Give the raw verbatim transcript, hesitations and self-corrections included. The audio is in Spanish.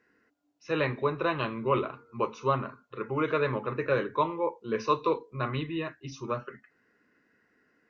Se la encuentra en Angola, Botsuana, República Democrática del Congo, Lesoto, Namibia y Sudáfrica.